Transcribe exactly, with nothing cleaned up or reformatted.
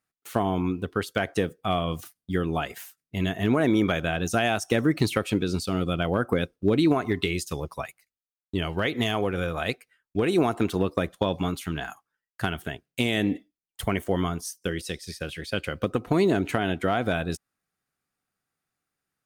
from the perspective of your life. And, and what I mean by that is I ask every construction business owner that I work with, what do you want your days to look like? You know, right now, what are they like? What do you want them to look like twelve months from now, kind of thing? And twenty-four months, thirty-six, et cetera, et cetera. But the point I'm trying to drive at is